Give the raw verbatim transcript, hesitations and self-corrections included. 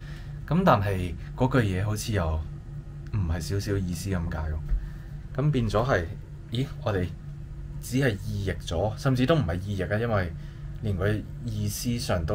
咁但係嗰句嘢好似又唔係少少意思咁解喎。咁變咗係，咦？我哋只係意譯咗，甚至都唔係意譯啊，因為連佢意思上都